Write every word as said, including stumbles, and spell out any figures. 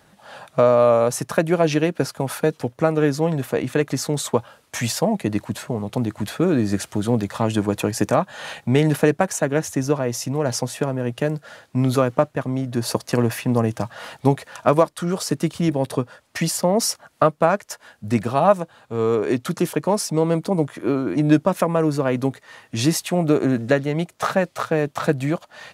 Euh, c'est très dur à gérer parce qu'en fait, pour plein de raisons, il, ne fa il fallait que les sons soient puissants, qu'il y ait des coups de feu, on entend des coups de feu, des explosions, des crashs de voitures, et cetera. Mais il ne fallait pas que ça agresse tes oreilles, sinon la censure américaine ne nous aurait pas permis de sortir le film dans l'état. Donc avoir toujours cet équilibre entre puissance, impact, des graves euh, et toutes les fréquences, mais en même temps donc euh, et ne pas faire mal aux oreilles. Donc gestion de, de la dynamique très très très dure.